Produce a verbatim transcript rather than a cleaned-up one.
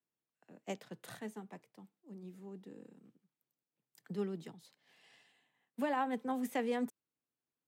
euh, être très impactant au niveau de, de l'audience. Voilà, maintenant vous savez un petit